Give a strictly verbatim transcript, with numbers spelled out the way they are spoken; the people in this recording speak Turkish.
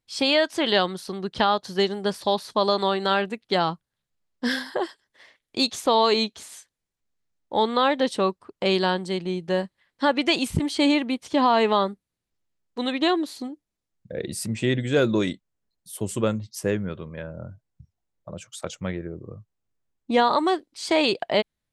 Şeyi hatırlıyor musun? Bu kağıt üzerinde sos falan oynardık ya. X O X. Onlar da çok eğlenceliydi. Ha bir de isim şehir bitki hayvan. Bunu biliyor musun? E, isim şehir güzeldi o i- sosu ben hiç sevmiyordum ya. Bana çok saçma geliyordu o. Ya ama şey